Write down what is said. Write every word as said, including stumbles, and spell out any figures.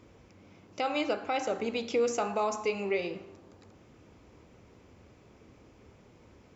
Tell me the price of B B Q Sambal Sting Ray.